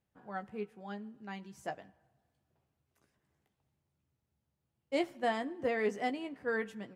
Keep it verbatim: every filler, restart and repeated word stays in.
We're on page one ninety-seven. If then there is any encouragement in